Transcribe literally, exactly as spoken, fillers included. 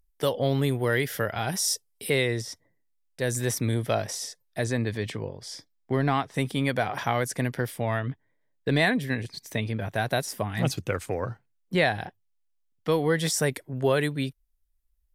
The only worry for us is, does this move us as individuals? We're not thinking about how it's going to perform. The management is thinking about that. That's fine. That's what they're for. Yeah. But we're just like, what do we